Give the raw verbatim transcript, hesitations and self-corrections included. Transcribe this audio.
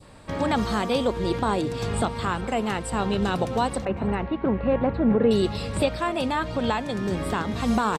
ผู้นำพาได้หลบหนีไปสอบถามรายงานชาวเมียนมาบอกว่าจะไปทำงานที่กรุงเทพและชลบุรีเสียค่าในหน้าคนละ หนึ่งหมื่นสามพัน บาท